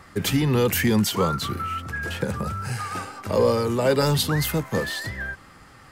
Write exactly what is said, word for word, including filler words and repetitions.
I T Nerd vierundzwanzig. Tja, aber leider hast du uns verpasst.